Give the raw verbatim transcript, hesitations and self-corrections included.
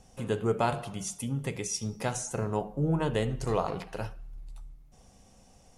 da due parti distinte che si incastrano una dentro l'altra.